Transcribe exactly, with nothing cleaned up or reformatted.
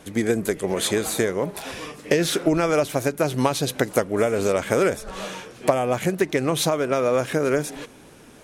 Es vidente como si es ciego, es una de las facetas más espectaculares del ajedrez. Para la gente que no sabe nada de ajedrez,